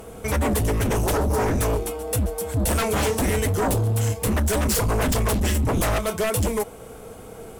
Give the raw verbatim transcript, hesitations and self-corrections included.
I can make him in the whole world know. Tell him where you really go. I'ma tell him something right on the people, all I got to know.